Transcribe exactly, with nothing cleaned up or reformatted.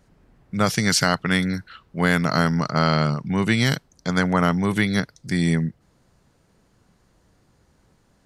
nothing is happening when I'm uh, moving it, and then when I'm moving the